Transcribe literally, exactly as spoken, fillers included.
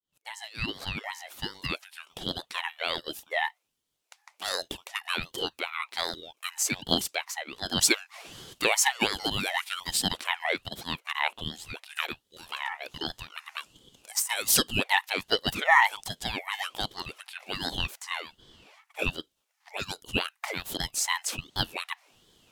There's a user has a folder that contains a category with the big unnamed barcode and some aspects of it. There's some, there's some way that you're looking to see the camera before the apples looking at it with our ability. So it's subjective, but with your eye to do it, I don't think you can really have to have a really great confident sense from everything.